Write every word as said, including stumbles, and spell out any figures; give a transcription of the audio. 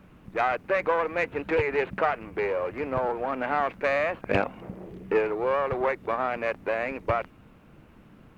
I think I ought to mention to you this cotton bill. You know, the one the House passed. Yeah. There's a world of work behind that thing. About